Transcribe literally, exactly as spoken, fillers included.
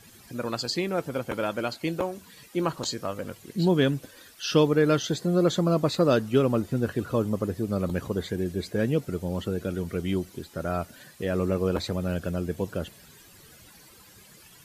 Generar un asesino, etcétera, etcétera, de las Kingdom y más cositas de Netflix. Muy bien. Sobre los estrenos de la semana pasada, yo La Maldición de Hill House me ha parecido una de las mejores series de este año, pero como vamos a dedicarle un review que estará eh, a lo largo de la semana en el canal de podcast,